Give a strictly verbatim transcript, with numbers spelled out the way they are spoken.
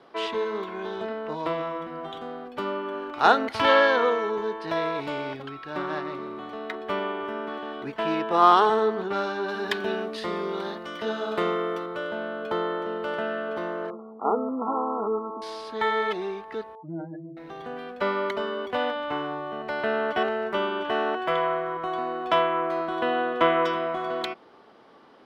children born, until the day we die. We keep on learning to let go, unlearn to say goodbye.